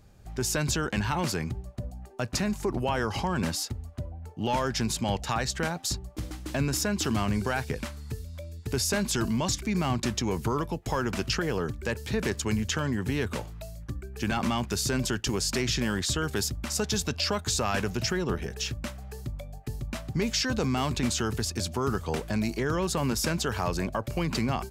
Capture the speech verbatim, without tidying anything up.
the sensor and housing, a ten-foot wire harness, large and small tie straps, and the sensor mounting bracket. The sensor must be mounted to a vertical part of the trailer that pivots when you turn your vehicle. Do not mount the sensor to a stationary surface such as the truck side of the trailer hitch. Make sure the mounting surface is vertical and the arrows on the sensor housing are pointing up.